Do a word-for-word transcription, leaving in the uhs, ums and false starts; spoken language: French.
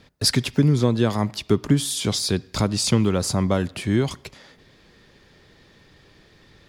Est-ce que tu peux nous en dire un petit peu plus sur cette tradition de la cymbale turque ?